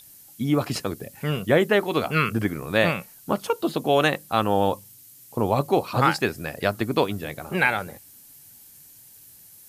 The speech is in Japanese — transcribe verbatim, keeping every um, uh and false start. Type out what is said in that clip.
言い訳じゃなくて、うん、やりたいことが出てくるので、うん、まあ、ちょっとそこをね、あのこの枠を外してですね、はい、やっていくといいんじゃないかな。なるほどね。